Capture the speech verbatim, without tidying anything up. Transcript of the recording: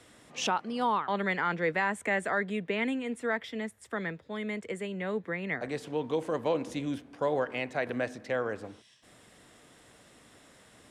shot in the arm. Alderman Andre Vasquez argued banning insurrectionists from employment is a no-brainer. I guess we'll go for a vote and see who's pro or anti-domestic terrorism.